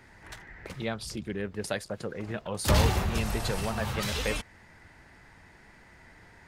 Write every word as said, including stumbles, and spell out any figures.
Yeah, I'm secretive, just like Special Agent. Also, me and bitch at one night in the face.